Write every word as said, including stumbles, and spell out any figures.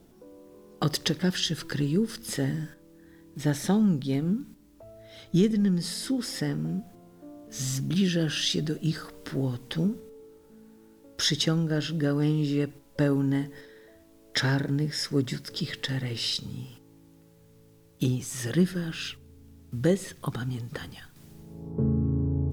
Odczekawszy w kryjówce, za sągiem, jednym susem zbliżasz się do ich płotu, przyciągasz gałęzie pełne czarnych, słodziutkich czereśni i zrywasz bez opamiętania.